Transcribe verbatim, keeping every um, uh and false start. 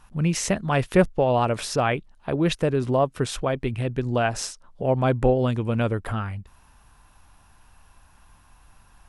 When he sent my fifth ball out of sight, I wished that his love for swiping had been less, or my bowling of another kind.